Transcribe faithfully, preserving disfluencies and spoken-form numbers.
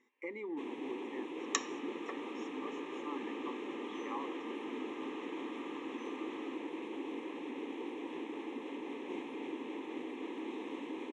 Anyone who attends a sea test must sign a confidentiality agreement.